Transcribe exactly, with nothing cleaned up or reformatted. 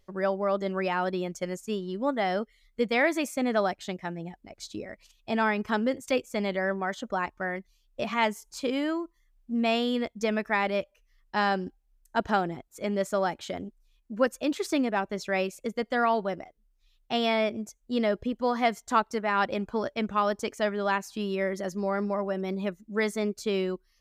real world and reality in Tennessee, you will know that there is a Senate election coming up next year. And our incumbent state senator, Marsha Blackburn, it has two main Democratic um, opponents in this election. What's interesting about this race is that they're all women. And, you know, people have talked about in, pol- in politics over the last few years, as more and more women have risen to